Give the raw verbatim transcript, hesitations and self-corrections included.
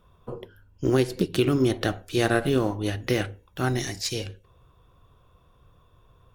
Ngwec pi kilomita pyeraryo wiye adek tone acel